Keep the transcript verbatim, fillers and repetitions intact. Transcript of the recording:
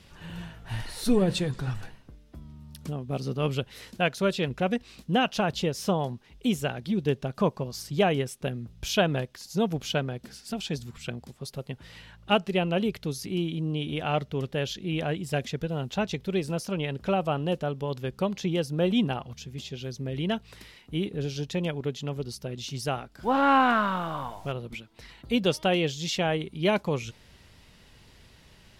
Słuchajcie enklawy. No, bardzo dobrze. Tak, słuchajcie enklawy. Na czacie są Izak, Judyta, Kokos, ja jestem, Przemek, znowu Przemek, zawsze jest dwóch Przemków ostatnio, Adriana Liktus i inni, i Artur też, i Izak się pyta na czacie, który jest na stronie enklawa kropka net albo odwyk kropka com, czy jest Melina. Oczywiście, że jest Melina i życzenia urodzinowe dostaje dziś Izak. Wow! Bardzo dobrze. I dostajesz dzisiaj, jako że